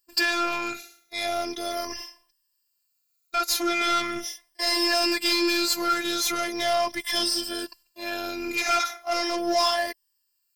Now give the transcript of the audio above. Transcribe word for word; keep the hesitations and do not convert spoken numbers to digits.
down, and um, that's when I'm hanging on the game is where it is right now because of it, and yeah, I don't know why.